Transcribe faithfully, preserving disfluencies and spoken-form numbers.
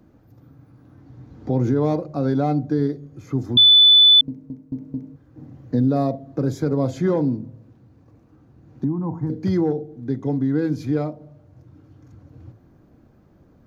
por llevar adelante su función en la preservación de un objetivo de convivencia